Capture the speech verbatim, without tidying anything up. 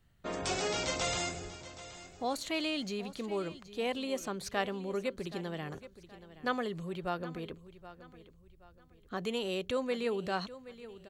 ഓസ്ട്രേലിയയിൽ ജീവിക്കുമ്പോഴും കേരളീയ സംസ്കാരം മുറുകെ പിടിക്കുന്നവരാണ് നമ്മളിൽ ഭൂരിഭാഗം പേരും. അതിന് ഏറ്റവും വലിയ ഉദാഹരണം